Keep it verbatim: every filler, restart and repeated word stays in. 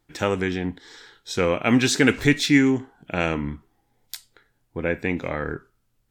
television. So I'm just going to pitch you um, what I think are